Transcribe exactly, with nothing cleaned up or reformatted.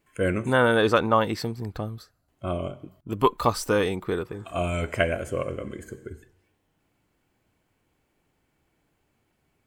Fair enough. No, no, no, it was like ninety something times. Oh, right. The book cost thirteen quid, I think. Oh, okay, that's what I got mixed up with.